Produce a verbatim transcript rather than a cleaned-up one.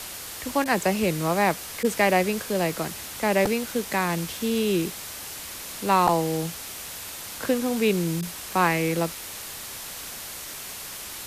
ทุกคนอาจจะเห็นว่าแบบคือ skydiving คืออะไรก่อน skydiving คือการที่เราขึ้นเครื่องบินไปแล้ว